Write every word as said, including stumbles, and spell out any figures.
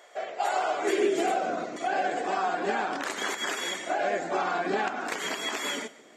España, España.